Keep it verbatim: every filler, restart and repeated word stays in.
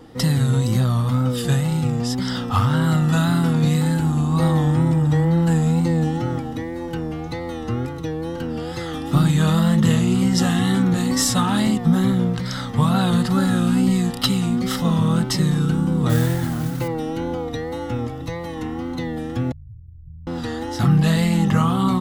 To your face, I love you only. For your days and excitement, what will you keep for to wear? Someday draw